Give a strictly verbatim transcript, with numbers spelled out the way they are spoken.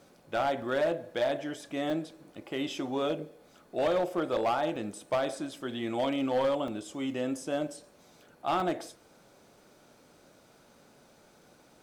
dyed red, badger skins, acacia wood, oil for the light, and spices for the anointing oil and the sweet incense, onyx